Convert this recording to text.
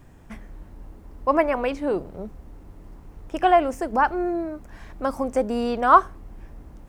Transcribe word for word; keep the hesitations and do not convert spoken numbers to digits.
ว่ามันยังไม่ถึงพี่ก็เลยรู้สึกว่าอืมมันคงจะดีเนาะ